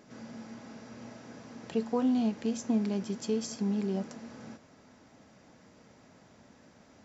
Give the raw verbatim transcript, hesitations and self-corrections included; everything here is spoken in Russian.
прикольные песни для детей семи лет